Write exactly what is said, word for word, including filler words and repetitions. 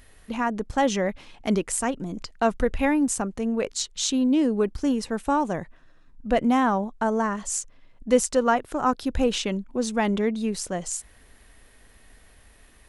had the pleasure and excitement of preparing something which she knew would please her father. But now, alas, this delightful occupation was rendered useless.